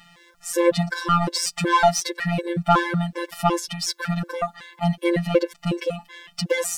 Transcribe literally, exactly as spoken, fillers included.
Sargent College strives to create an environment that fosters critical and innovative thinking to best